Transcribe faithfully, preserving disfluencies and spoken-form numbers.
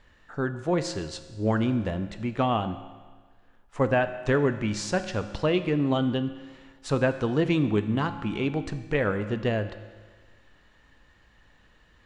heard voices warning them to be gone, for that there would be such a plague in London, so that the living would not be able to bury the dead.